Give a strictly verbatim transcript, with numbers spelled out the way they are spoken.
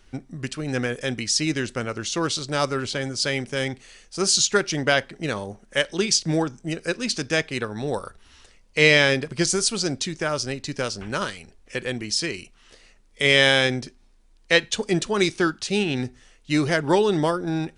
between them and N B C. There's been other sources now that are saying the same thing. So this is stretching back, you know, at least more, you know, at least a decade or more. And because this was in two thousand eight, two thousand nine at N B C. And at in twenty thirteen, you had Roland Martin